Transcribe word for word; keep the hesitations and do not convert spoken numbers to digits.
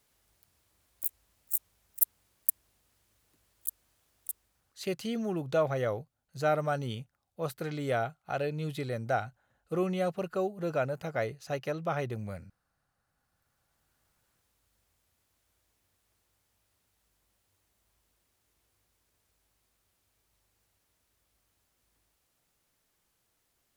सेथि मुलुग दावहायाव जार्मानी, अस्ट्रेलिया आरो निउजिलेन्डआ रौनियाफोरखौ रोगानो थाखाय साइखेल बाहायदोंमोन।